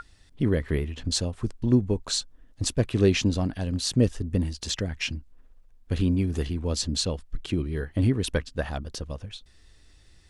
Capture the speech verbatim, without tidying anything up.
He recreated himself with blue books, and speculations on Adam Smith had been his distraction. But he knew that he was himself peculiar, and he respected the habits of others.